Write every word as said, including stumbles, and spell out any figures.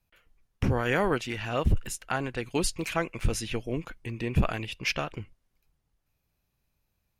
Priority Health ist eine der größten Krankenversicherung in den Vereinigten Staaten.